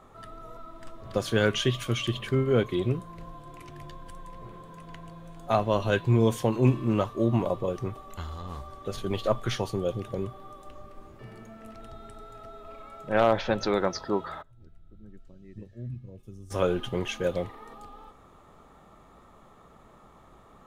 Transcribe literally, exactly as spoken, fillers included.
dass wir halt Schicht für Schicht höher gehen, aber halt nur von unten nach oben arbeiten, Aha. dass wir nicht abgeschossen werden können. Ja, ich fände es sogar ganz klug. Oben drauf ist es halt ein wenig schwer dann.